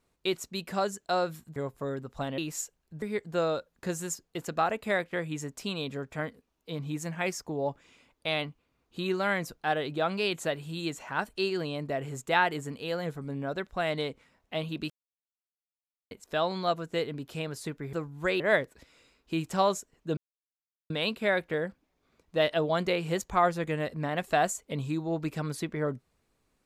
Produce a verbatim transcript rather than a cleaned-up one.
it's because of for the planet Ace. The because this it's about a character. He's a teenager, turn and he's in high school, and he learns at a young age that he is half alien. That his dad is an alien from another planet, and he be fell in love with it and became a superhero. The race Earth. He tells the main character that one day his powers are gonna manifest, and he will become a superhero